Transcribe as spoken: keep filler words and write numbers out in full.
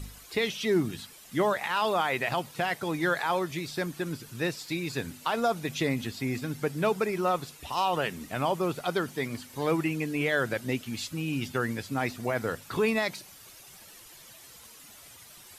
Tissues, your ally to help tackle your allergy symptoms this season. I love the change of seasons, but nobody loves pollen and all those other things floating in the air that make you sneeze during this nice weather. Kleenex